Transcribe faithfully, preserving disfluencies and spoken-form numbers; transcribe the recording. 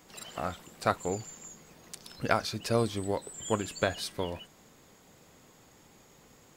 uh, tackle, it actually tells you what, what it's best for.